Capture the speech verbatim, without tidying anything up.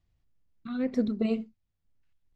Ah, tudo bem.